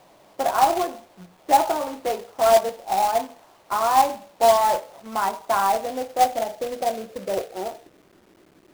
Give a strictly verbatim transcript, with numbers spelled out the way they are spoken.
But I would definitely say try this on. I bought my size in this dress, and I think I need to go up